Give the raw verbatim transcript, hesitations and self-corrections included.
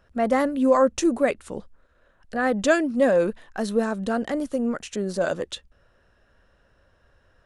Madame, you are too grateful, and I don't know as we have done anything much to deserve it.